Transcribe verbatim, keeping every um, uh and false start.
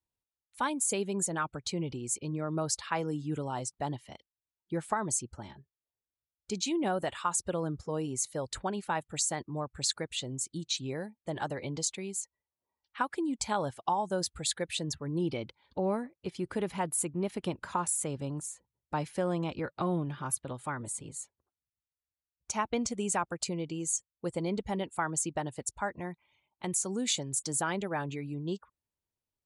Find savings and opportunities in your most highly utilized benefit, your pharmacy plan. Did you know that hospital employees fill twenty-five percent more prescriptions each year than other industries? How can you tell if all those prescriptions were needed, or if you could have had significant cost savings by filling at your own hospital pharmacies? Tap into these opportunities with an independent pharmacy benefits partner and solutions designed around your unique